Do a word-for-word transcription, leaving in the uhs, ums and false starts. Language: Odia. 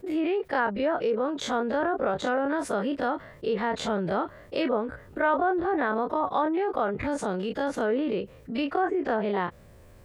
ଧୀରେ କାବ୍ୟ ଏବଂ ଛନ୍ଦର ପ୍ରଚଳନ ସହିତ ଏହା ଛନ୍ଦ ଏବଂ ପ୍ରବନ୍ଧ ନାମକ ଅନ୍ୟ କଣ୍ଠ ସଙ୍ଗୀତ ଶୈଳୀରେ ବିକଶିତ ହେଲା।